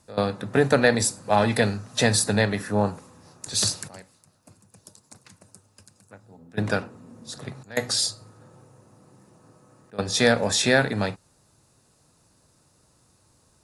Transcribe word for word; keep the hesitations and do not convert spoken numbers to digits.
Uh, the printer name is, uh, you can change the name if you want. Just type MacBook printer. Just click next. Don't share or share in my